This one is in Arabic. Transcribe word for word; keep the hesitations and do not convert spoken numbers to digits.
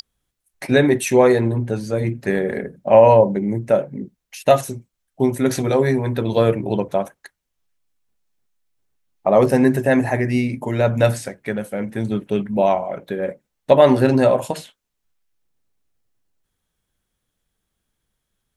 تلمت شويه ان انت ازاي ت... اه بان انت مش هتعرف تكون فليكسبل قوي وانت بتغير الاوضه بتاعتك. حلاوتها ان انت تعمل الحاجه دي كلها بنفسك كده، فاهم؟ تنزل تطبع ت... طبعا غير ان هي ارخص.